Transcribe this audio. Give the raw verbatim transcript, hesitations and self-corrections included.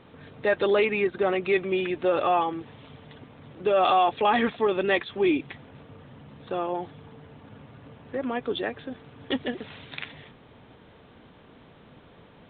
that the lady is going to give me the um, the uh, flyer for the next week. So, is that Michael Jackson?